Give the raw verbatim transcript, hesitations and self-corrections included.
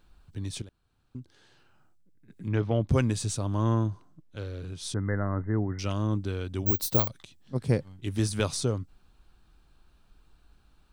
péninsule ne vont pas nécessairement euh, se mélanger aux gens de, de Woodstock. Okay. Et vice-versa.